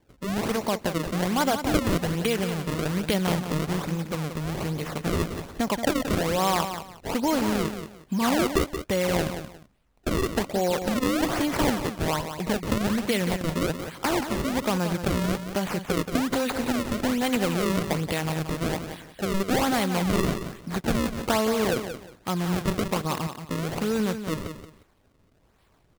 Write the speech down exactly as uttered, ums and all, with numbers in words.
面白かったですね。まだテレビで見れるので見てない人もぜひ見てみてほしいんですけど、なんか今回はすごい前振ってちょっとこう審査員とかはお客さん見てる中であえて静かな時間に出して緊張してそこに何が言うのかみたいなことでこう言わないまま時間を使うあのネタとかがあって、そういうのって